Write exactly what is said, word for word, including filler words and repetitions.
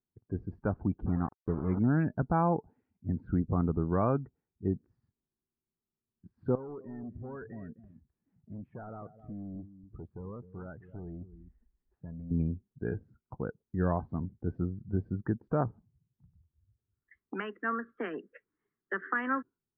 if this is stuff we cannot feel ignorant about and sweep under the rug. It's so important. And shout out to Priscilla for actually sending me this clip. You're awesome. This is this is good stuff. Make no mistake, the final